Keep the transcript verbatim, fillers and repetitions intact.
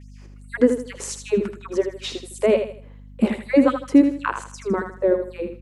Through this extreme observation stay, it hurries on too fast to mark their way